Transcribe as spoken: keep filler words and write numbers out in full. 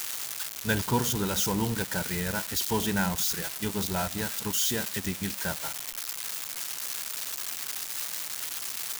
Nel corso della sua lunga carriera espose in Austria, Jugoslavia, Russia ed Inghilterra.